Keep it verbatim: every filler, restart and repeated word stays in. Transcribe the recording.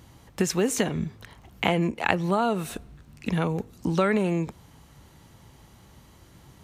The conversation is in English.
this wisdom. And I love, you know, learning